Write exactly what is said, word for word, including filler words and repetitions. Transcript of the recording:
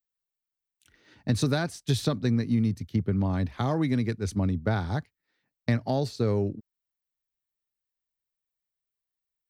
And so that's just something that you need to keep in mind. How are we going to get this money back? And also,